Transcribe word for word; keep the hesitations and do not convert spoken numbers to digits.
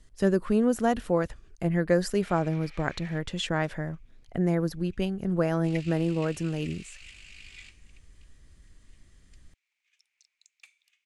So the queen was led forth, and her ghostly father was brought to her to shrive her, and there was weeping and wailing of many lords and ladies.